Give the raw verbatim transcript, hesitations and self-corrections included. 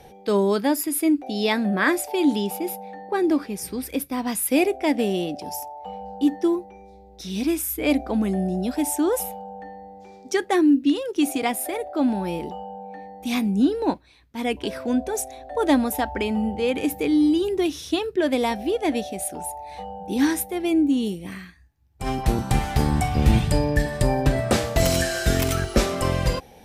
Todos se sentían más felices cuando Jesús estaba cerca de ellos. ¿Y tú, quieres ser como el niño Jesús? Yo también quisiera ser como Él. Te animo para que juntos podamos aprender este lindo ejemplo de la vida de Jesús. Dios te bendiga.